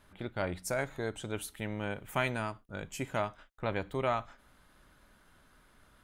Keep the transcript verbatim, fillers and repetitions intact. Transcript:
Kilka ich cech, przede wszystkim fajna, cicha klawiatura.